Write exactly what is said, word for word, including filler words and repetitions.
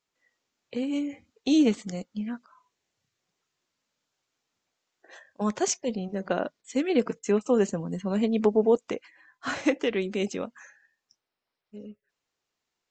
ええ、いいですね。田舎。まあ、確かになんか生命力強そうですもんね。その辺にボボボって生えてるイメージは。えー